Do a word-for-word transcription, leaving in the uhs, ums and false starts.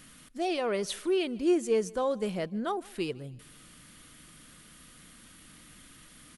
They are as free and easy as though they had no feeling.